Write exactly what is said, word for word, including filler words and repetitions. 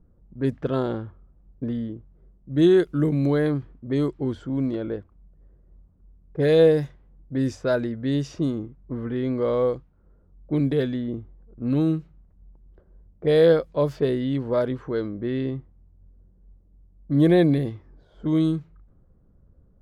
Betra li be lomuem be osu niale ke besali besi vrengo kundeli nu ke ofei vari fuem be nyinene suyi